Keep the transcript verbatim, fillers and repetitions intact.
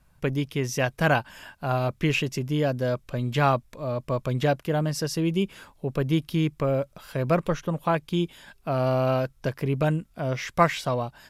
په دې کې زیاتره پیښې چې دی د پنجاب په پنجاب کې رامنځته شوې دي او په دې کې په خیبر پښتونخوا کې تقریبا شپږ سوه